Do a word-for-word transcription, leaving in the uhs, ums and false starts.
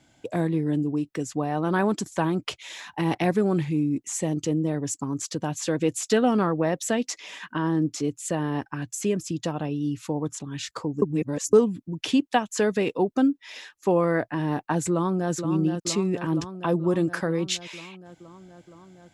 earlier in the week as well. And I want to thank uh, everyone who sent in their response to that survey. It's still on our website, and it's uh, at cmc.ie forward slash COVID. We'll, we'll keep that survey open for uh, as long as we need to, and I would encourage